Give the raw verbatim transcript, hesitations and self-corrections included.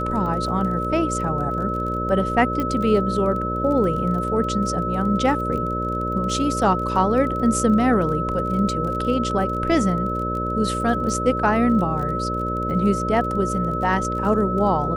surprise on her face, however, but affected to be absorbed wholly in the fortunes of young Geoffrey, whom she saw collared and summarily put into a cage-like prison whose front was thick iron bars, and whose depth was in the vast outer wall